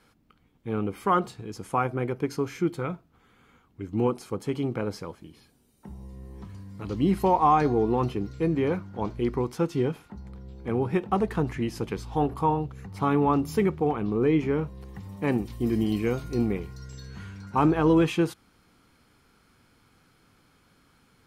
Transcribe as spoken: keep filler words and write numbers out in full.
And on the front is a five megapixel shooter with modes for taking better selfies. Now the Mi four i will launch in India on April thirtieth and will hit other countries such as Hong Kong, Taiwan, Singapore and Malaysia and Indonesia in May. I'm Aloysius.